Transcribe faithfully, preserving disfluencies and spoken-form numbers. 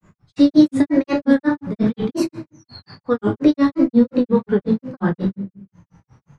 She is a member of the British Columbia New Democratic Party.